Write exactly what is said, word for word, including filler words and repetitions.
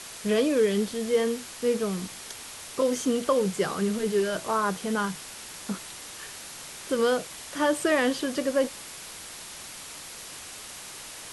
人与人之间那种勾心斗角，你会觉得哇天呐，怎么他虽然是这个在